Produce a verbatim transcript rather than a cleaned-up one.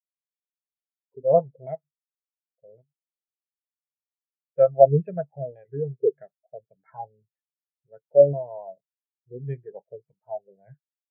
คุณอ้นครับผมจะวันนี้จะมาแชร์เรื่องเกี่ยวกับความสัมพันธ์แล้วก็นิดนึงเกี่ยวกับความสัมพันธ์เลยนะ